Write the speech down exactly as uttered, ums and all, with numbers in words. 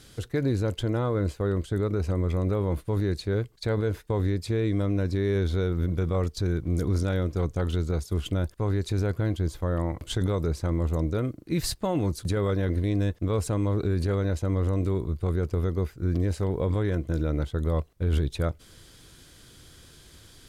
Już kiedyś zaczynałem swoją przygodę samorządową w powiecie. Chciałbym w powiecie i mam nadzieję, że wyborcy uznają to także za słuszne, w powiecie zakończyć swoją przygodę samorządem i wspomóc działania gminy, bo samo, działania samorządu powiatowego nie są obojętne dla naszego życia.